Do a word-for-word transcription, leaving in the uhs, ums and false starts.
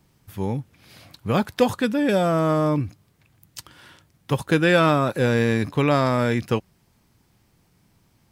ורק תוך כדי ה... תוך כדי ה... כל ההתערבות